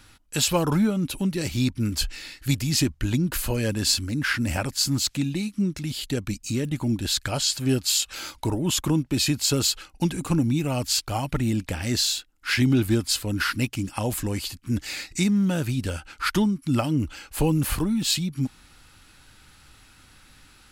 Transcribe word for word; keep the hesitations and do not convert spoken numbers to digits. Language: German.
Es war rührend und erhebend, wie diese Blinkfeuer des Menschenherzens gelegentlich der Beerdigung des Gastwirts, Großgrundbesitzers und Ökonomierats Gabriel Geis, Schimmelwirts von Schnecking, aufleuchteten, immer wieder, stundenlang, von früh sieben